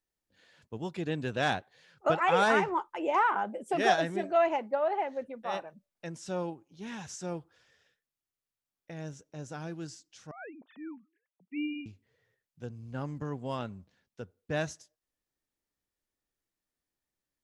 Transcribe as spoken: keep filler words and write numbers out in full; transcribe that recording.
But we'll get into that. But well, I, I, I want, yeah. So, yeah, go, I mean, so go ahead, go ahead with your bottom. And, and so, yeah, so as, as I was trying to be the number one, the best